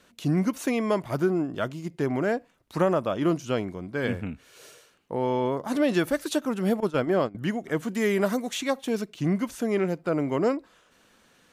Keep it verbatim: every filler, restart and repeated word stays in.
긴급 승인만 받은 약이기 때문에 불안하다 이런 주장인 건데 어, 하지만 이제 팩트 체크를 좀 해보자면 미국 에프디에이나 한국 식약처에서 긴급 승인을 했다는 거는